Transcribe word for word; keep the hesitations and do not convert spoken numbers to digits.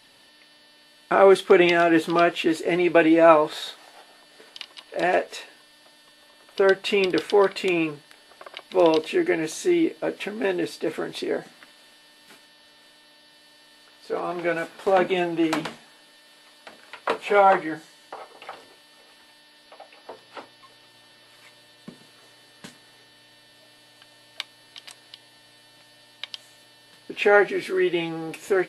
I was putting out as much as anybody else at thirteen to fourteen volts. You're going to see a tremendous difference here. So I'm going to plug in the charger. The charger's reading thirteen